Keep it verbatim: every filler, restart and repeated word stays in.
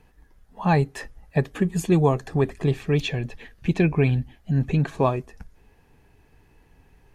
White had previously worked with Cliff Richard, Peter Green and Pink Floyd.